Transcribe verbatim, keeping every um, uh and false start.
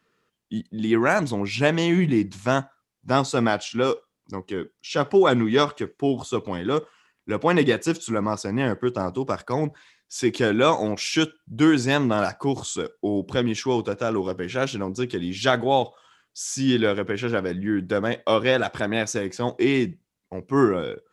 il, les Rams n'ont jamais eu les devants dans ce match-là. Donc, euh, chapeau à New York pour ce point-là. Le point négatif, tu l'as mentionné un peu tantôt, par contre, c'est que là, on chute deuxième dans la course au premier choix au total au repêchage. C'est donc dire que les Jaguars, si le repêchage avait lieu demain, auraient la première sélection et on peut, euh,